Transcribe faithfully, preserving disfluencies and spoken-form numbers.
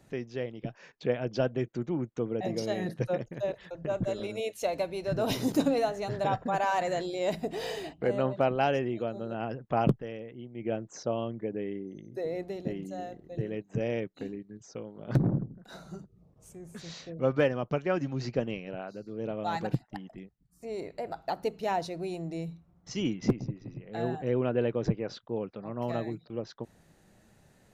igienica, cioè ha già detto tutto Eh praticamente. certo, certo, già dall'inizio hai capito dove, dove si andrà a parare da lì. Per non Eh, parlare di quando na- parte Immigrant Song dei, dei, dei Led dei, dei Zeppelin. Led Zeppelin, insomma. Sì, sì, sì. Va bene, ma parliamo di musica nera, da dove eravamo Vai, ma partiti. sì, eh, ma a te piace quindi? Sì, sì, sì, sì, sì, è, u- Eh, è una delle cose che ascolto, non ho ok. una cultura